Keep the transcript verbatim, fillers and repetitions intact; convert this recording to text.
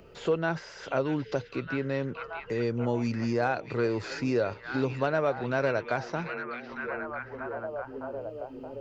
Zonas adultas que tienen eh, movilidad reducida, ¿los van a vacunar a la casa?